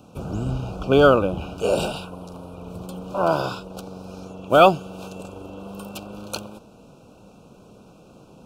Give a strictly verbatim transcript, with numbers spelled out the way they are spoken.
Clearly. Uh, well,